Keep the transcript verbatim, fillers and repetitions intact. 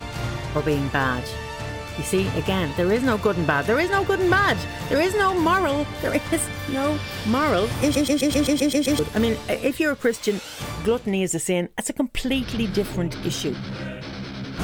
or being bad. You see, again, there is no good and bad. There is no good and bad. There is no moral. There is no moral. I mean, if you're a Christian, gluttony is a sin. That's a completely different issue.